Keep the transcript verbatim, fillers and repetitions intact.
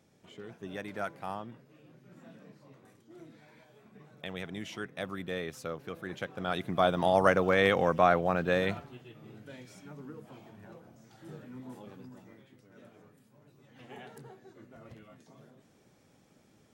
Sure, the yeti dot com. And we have a new shirt every day, so feel free to check them out. You can buy them all right away or buy one a day. Thanks. Now the real fun can happen.